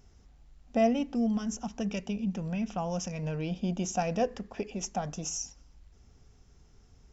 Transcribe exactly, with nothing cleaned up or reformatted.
barely two months after getting into Mayflower Secondary he decided to quit his studies